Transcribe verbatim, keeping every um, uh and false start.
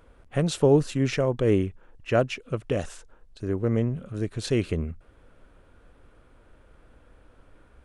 Henceforth you shall be judge of death to the women of the Kosekin.